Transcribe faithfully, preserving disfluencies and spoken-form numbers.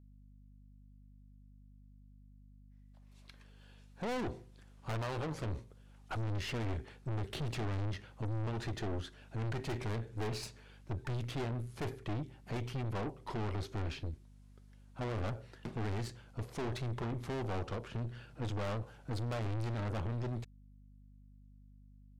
Hello, I'm Al Bentham. I'm going to show you the Makita range of multi-tools, and in particular this, the B T M fifty eighteen volt cordless version. However, there is a fourteen point four volt option as well as mains in either one hundred